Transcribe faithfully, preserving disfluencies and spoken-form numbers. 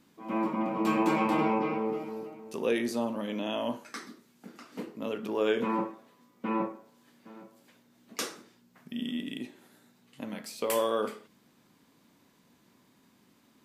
Delay's on right now. Another delay. The M X R